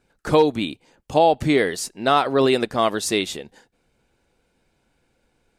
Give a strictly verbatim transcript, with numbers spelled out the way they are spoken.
Kobe, Paul Pierce, not really in the conversation.